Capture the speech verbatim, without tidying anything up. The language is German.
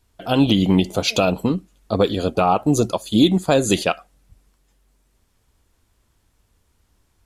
Anliegen nicht verstanden, aber Ihre Daten sind auf jeden Fall sicher.